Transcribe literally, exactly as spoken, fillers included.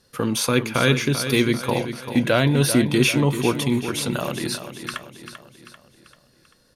from psychiatrist David Call, who diagnosed the additional fourteen personalities.